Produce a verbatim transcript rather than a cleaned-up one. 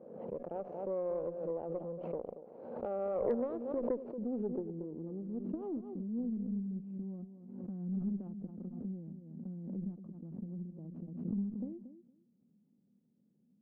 якраз з лазерним шоу. У нас якось дуже давно воно звучало, тому я думаю, що нагадати про те, як, власне, виглядає цей Прометей,